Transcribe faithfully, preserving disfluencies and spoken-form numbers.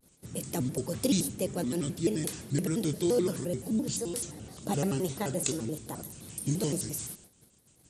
está un poco triste cuando no tiene de pronto todos los recursos para manejar ese malestar. Entonces,